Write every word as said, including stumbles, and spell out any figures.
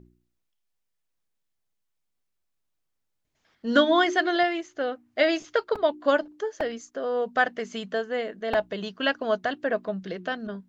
No, esa no la he visto. He visto como cortos, he visto partecitas de de la película como tal, pero completa no.